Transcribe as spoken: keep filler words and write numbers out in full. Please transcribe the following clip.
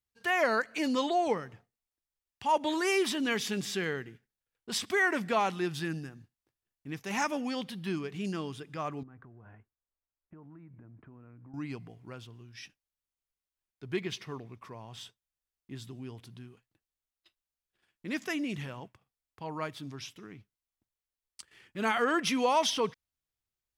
there in the Lord. Paul believes in their sincerity. The Spirit of God lives in them. And if they have a will to do it, he knows that God will make a way. He'll lead them to an agreeable resolution. The biggest hurdle to cross is the will to do it. And if they need help, Paul writes in verse three, and I urge you also